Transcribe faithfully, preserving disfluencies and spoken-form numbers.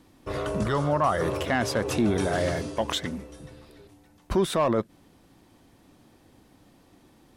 جمهورية كاسة ولايات بوكسينج. پوسالت